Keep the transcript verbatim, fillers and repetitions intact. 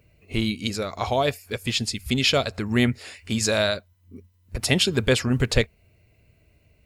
He is a, a high efficiency finisher at the rim. He's a, potentially the best rim protector